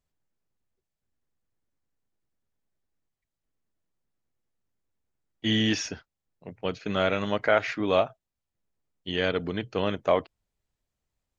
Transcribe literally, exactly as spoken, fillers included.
Isso. O ponto final era numa cachu lá. E era bonitona e tal.